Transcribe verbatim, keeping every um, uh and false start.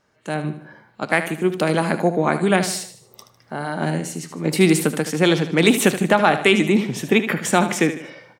aga äkki krüpto ei lähe kogu aeg üles, siis kui meid süüdistatakse selles, et me lihtsalt ei taha, et teised inimesed rikkaks saaksid,